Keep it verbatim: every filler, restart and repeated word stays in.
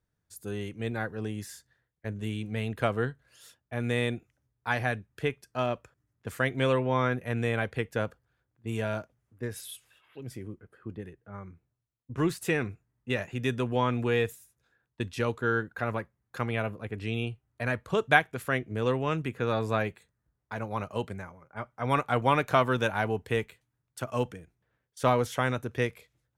It's the midnight release and the main cover. And then I had picked up the Frank Miller one, and then I picked up the uh this let me see who who did it. Um Bruce Timm. Yeah, he did the one with the Joker kind of like coming out of like a genie. And I put back the Frank Miller one because I was like, I don't want to open that one. I, I want I want a cover that I will pick to open. So I was trying not to pick